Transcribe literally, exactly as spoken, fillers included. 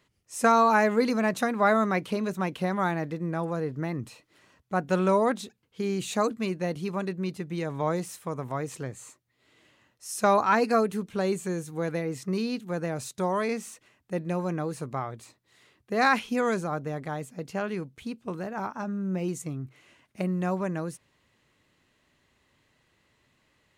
So I really, when I joined Y WAM, I came with my camera and I didn't know what it meant. But the Lord, He showed me that He wanted me to be a voice for the voiceless. So I go to places where there is need, where there are stories that no one knows about. There are heroes out there, guys. I tell you, people that are amazing and no one knows.